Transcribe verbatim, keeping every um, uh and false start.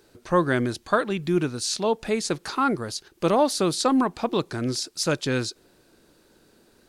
program is partly due to the slow pace of Congress, but also some Republicans, such as